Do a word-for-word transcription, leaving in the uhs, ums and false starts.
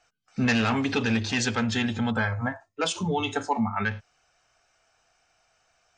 Nell'ambito delle chiese evangeliche moderne, la scomunica formale.